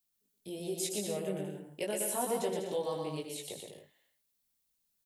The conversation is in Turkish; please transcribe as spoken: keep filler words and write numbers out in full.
yetişkin gördün mü? Ya da sadece mutlu olan bir yetişkin.